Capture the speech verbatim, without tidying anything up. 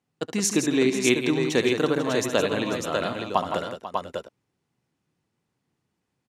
ഛത്തീസ്ഗഡിലെ ഏറ്റവും ചരിത്രപരമായ സ്ഥലങ്ങളിലൊന്നാണ് പന്തർ.